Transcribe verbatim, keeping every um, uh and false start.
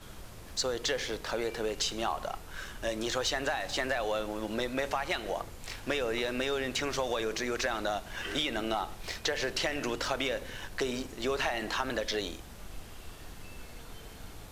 所以这是特别特别奇妙的。呃，你说现在现在我我没没发现过，没有也没有人听说过有只有这样的异能啊。这是天主特别给犹太人他们的旨意。